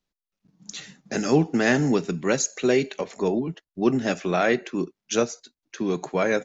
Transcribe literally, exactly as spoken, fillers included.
An old man with a breastplate of gold wouldn't have lied to just to acquire things.